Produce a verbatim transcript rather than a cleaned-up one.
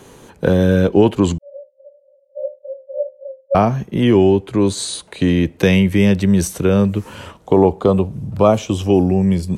é, outros e outros que tem, vem administrando, colocando baixos volumes